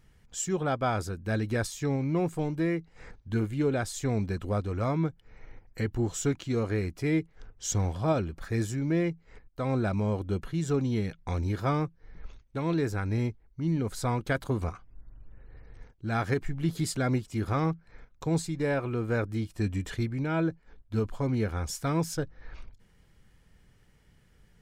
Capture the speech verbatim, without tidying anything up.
sur la base d'allégations non fondées de violation des droits de l'homme et pour ce qui aurait été son rôle présumé dans la mort de prisonniers en Iran dans les années mille neuf cent quatre-vingts. La République islamique d'Iran considère le verdict du tribunal de première instance